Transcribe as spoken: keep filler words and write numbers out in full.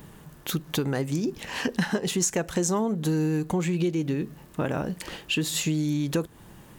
toute ma vie, jusqu'à présent, de conjuguer les deux. Voilà. Je suis docteur